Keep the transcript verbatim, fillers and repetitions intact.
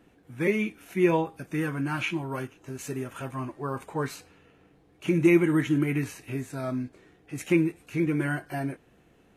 They feel that they have a national right to the city of Hebron, where, of course, King David originally made his his um, his king, kingdom there, and